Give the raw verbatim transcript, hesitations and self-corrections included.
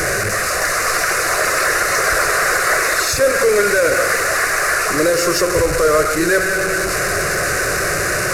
Şen көңілді міне шушы құрылтайға келіп